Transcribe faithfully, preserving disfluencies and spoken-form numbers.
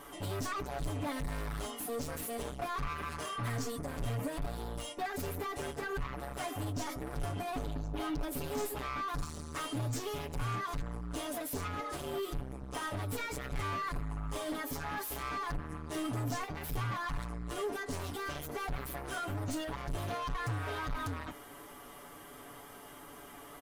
E vai te ajudar, se você ligar, a vida vai ver. Deus está do teu lado, vai ficar tudo bem. Não precisa acreditar, Deus está ali para te ajudar. Tenha força, tudo vai passar. Nunca perca a esperança, um novo dia virá.